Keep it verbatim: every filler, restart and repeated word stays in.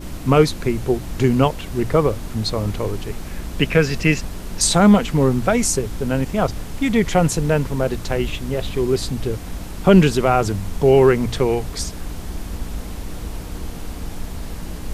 most people do not recover from Scientology because it is so much more invasive than anything else. If you do transcendental meditation, yes, you'll listen to hundreds of hours of boring talks